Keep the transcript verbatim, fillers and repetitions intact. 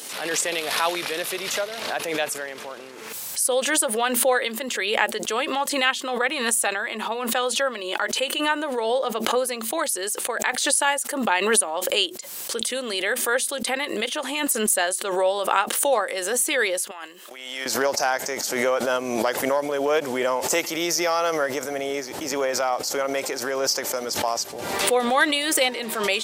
understanding how we benefit each other. I think that's very important. Soldiers of one four Infantry at the Joint Multinational Readiness Center in Hohenfels, Germany are taking on the role of opposing forces for Exercise Combined Resolve eight. Platoon leader First Lieutenant Mitchell Hansen says the role of Op four is a serious one. We use real tactics. We go at them like we normally would. We don't take it easy on them or give them any easy, easy ways out, so we want to make it as realistic for them as possible. For more news and information,